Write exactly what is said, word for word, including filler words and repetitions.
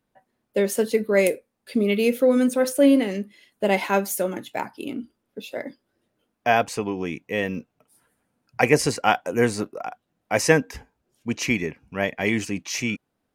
there's such a great community for women's wrestling and that I have so much backing for sure. Absolutely. And I guess this, I, there's, a, I sent, we cheated, right? I usually cheat